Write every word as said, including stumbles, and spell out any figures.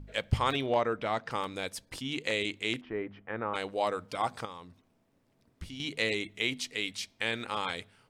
at pani water dot com. That's P A H H N I water dot com. P A H H N I